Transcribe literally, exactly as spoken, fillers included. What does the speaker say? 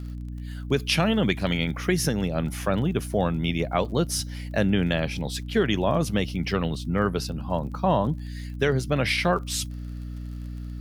With China becoming increasingly unfriendly to foreign media outlets and new national security laws making journalists nervous in Hong Kong, there has been a sharp